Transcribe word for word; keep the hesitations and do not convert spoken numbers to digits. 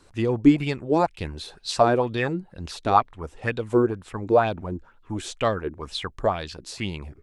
The obedient Watkins sidled in and stopped with head averted from Gladwin, who started with surprise at seeing him.